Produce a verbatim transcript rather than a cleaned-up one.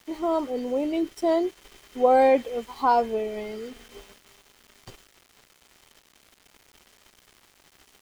Birmingham and Wilmington ward of Havering.